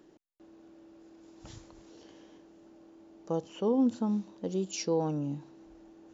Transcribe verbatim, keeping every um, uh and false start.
под солнцем риччоне